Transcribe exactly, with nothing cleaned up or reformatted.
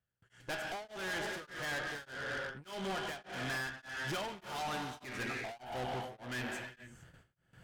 That's all there is to her character. No more depth than that. Joan Collins gives an awful performance.